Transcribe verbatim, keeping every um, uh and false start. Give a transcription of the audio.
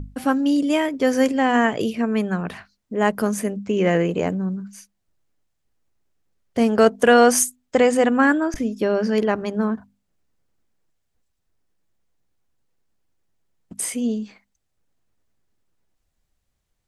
Familia, yo soy la hija menor, la consentida, dirían unos. Tengo otros tres hermanos y yo soy la menor. Sí,